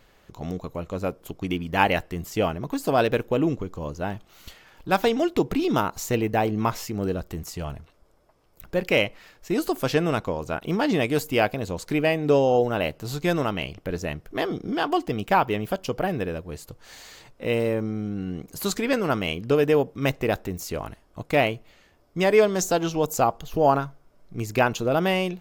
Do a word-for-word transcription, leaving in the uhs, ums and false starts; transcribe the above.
comunque qualcosa su cui devi dare attenzione, ma questo vale per qualunque cosa, eh. La fai molto prima se le dai il massimo dell'attenzione. Perché se io sto facendo una cosa, immagina che io stia, che ne so, scrivendo una lettera, sto scrivendo una mail, per esempio. A volte mi capita, mi faccio prendere da questo. Ehm, sto scrivendo una mail dove devo mettere attenzione, ok? Mi arriva il messaggio su WhatsApp, suona, mi sgancio dalla mail,